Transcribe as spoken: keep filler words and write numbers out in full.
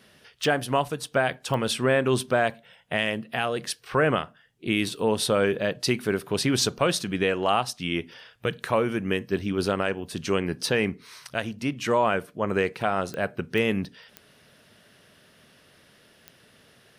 James Moffat's back, Thomas Randall's back, and Alex Premer is also at Tickford. Of course, he was supposed to be there last year, but COVID meant that he was unable to join the team. Uh, he did drive one of their cars at the Bend.